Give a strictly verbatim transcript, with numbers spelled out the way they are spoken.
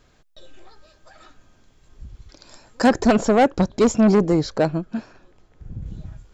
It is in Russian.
как танцевать под песню ледышка